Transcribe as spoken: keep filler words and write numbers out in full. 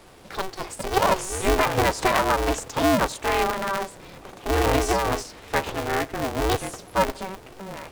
contest. Yes, you back in Australia. I won Miss Teen Australia when I was, I think it was, was Fresh American. Miss Photogenic American.